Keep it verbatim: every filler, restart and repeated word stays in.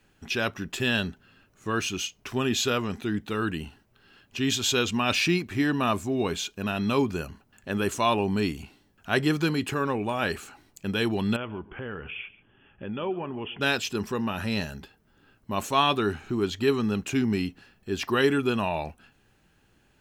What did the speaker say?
chapter ten, verses twenty-seven through thirty. Jesus says, "My sheep hear my voice, and I know them, and they follow me. I give them eternal life, and they will never perish, and no one will snatch them from my hand. My Father, who has given them to me, is greater than all,